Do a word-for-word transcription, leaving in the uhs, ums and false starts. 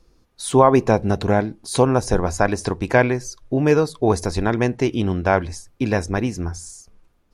Su hábitat natural son los herbazales tropicales húmedos o estacionalmente inundables y las marismas.